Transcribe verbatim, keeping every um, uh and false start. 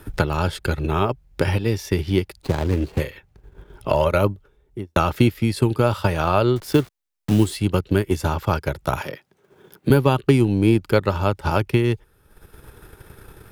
तलाश करना पहले से ही एक चैलेंज है और अब इजाफी फीसों का ख्याल सिर्फ मुसीबत में इजाफा करता है। मैं वाकई उम्मीद कर रहा था कि